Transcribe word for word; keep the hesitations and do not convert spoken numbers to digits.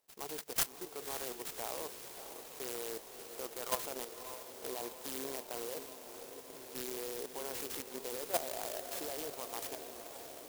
más específicos, más rebuscados, que creo que rozan el, el alquimia tal vez. Y eh, bueno, si te interesa, sí hay información.